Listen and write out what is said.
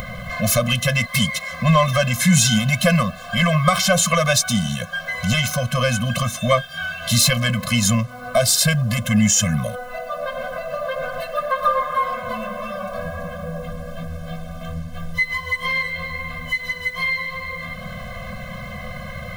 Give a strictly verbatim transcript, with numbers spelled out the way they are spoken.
On fabriqua des piques, on enleva des fusils et des canons, et l'on marcha sur la Bastille, vieille forteresse d'autrefois qui servait de prison à sept détenus seulement.